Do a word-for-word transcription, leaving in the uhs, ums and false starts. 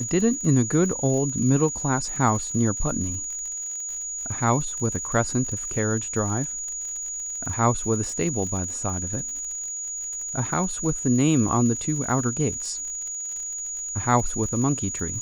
I did it in a good old middle-class house near Putney. A house with a crescent of carriage drive. A house with a stable by the side of it. A house with the name on the two outer gates. A house with a monkey tree.